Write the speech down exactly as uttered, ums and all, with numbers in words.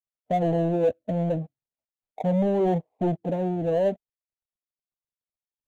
falei, é, como eu fui para a Europa,